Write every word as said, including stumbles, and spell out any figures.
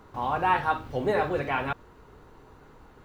อ๋อได้ครับผมเนี่ยนะผู้จัดการครับ